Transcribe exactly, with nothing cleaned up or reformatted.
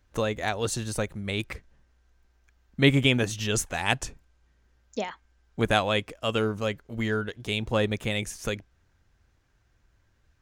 like Atlas to just like make make a game that's just that. Yeah. Without like other like weird gameplay mechanics. It's like